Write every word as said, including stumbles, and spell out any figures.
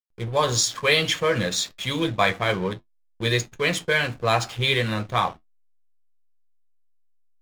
It was a strange furnace, fueled by firewood, with a transparent flask hidden on top.